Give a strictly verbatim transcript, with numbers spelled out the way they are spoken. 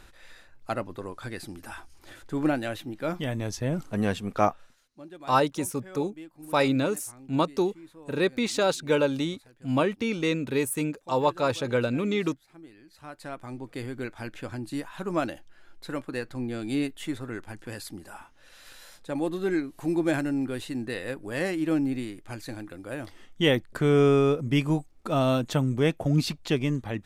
알아보도록 하겠습니다. 두 분 안녕하십니까? 예, 안녕하세요. 안녕하십니까? ಆಯ್ಕೆ ಸುತ್ತು, ಫೈನಲ್ಸ್ ಮತ್ತು ರೆಪಿಷಾಷ್ಗಳಲ್ಲಿ ಮಲ್ಟಿಲೇನ್ ರೇಸಿಂಗ್ ಅವಕಾಶಗಳನ್ನು ನೀಡುತ್ತದೆ. 사 차 방북 계획을 발표한 지 하루 만에 트럼프 대통령이 취소를 발표했습니다. 자, 모두들 궁금해하는 것인데 왜 이런 일이 발생한 건가요? 예, 그 미국 어, 정부의 공식적인 발표